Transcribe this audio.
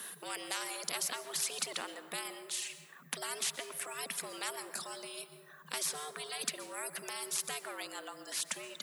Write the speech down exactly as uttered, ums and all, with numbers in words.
One night, as I was seated on the bench, plunged in frightful melancholy, I saw a belated workman staggering along the street.